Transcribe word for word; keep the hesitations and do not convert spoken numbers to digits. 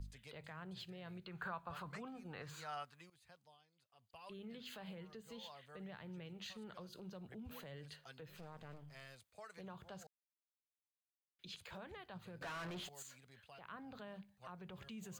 der gar nicht mehr mit dem Körper verbunden ist. Ähnlich verhält es sich, wenn wir einen Menschen aus unserem Umfeld befördern. Wenn auch das Ich könne dafür gar nichts. Der andere habe doch dieses